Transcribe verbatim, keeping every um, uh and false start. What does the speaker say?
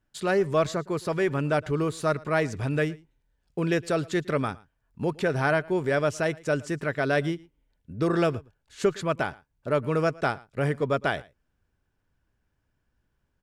उसलाई वर्षको सबैभन्दा ठुलो सरप्राइज भन्दै उनले चलचित्रमा मुख्यधाराको व्यावसायिक चलचित्रका लागि दुर्लभ सूक्ष्मता र गुणवत्ता रहेको बताए।